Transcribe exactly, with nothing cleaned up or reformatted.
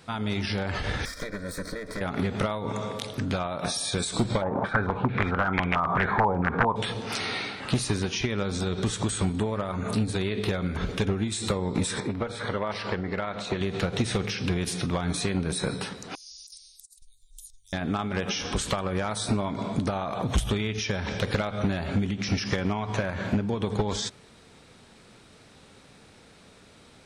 Nami že tega desetletja je prav, da se skupaj vsaj za hip ozremo na prehojeno pot, ki se je začela z poskusom vdora in zajetjem teroristov iz brst hrvaške migracije leta tisoč devetsto dvainsedemdeset. Je namreč postalo jasno, da obstoječe takratne miličniške enote ne bodo kos